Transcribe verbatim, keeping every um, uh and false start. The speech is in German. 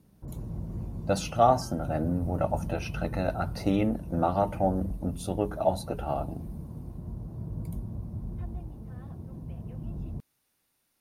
Das Straßenrennen wurde auf der Strecke Athen–Marathon und zurück ausgetragen.